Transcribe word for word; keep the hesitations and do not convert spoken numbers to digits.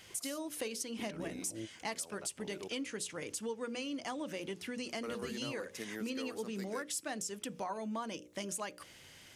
still facing headwinds. Experts predict interest rates will remain elevated through the end Whatever, of the year, you know, like meaning it will be more expensive to borrow money. Things like